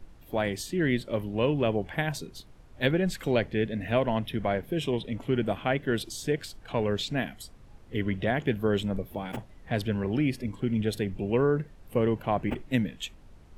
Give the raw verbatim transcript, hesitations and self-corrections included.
fly a series of low-level passes. Evidence collected and held onto by officials included the hiker's six color snaps. A redacted version of the file has been released, including just a blurred, photocopied image.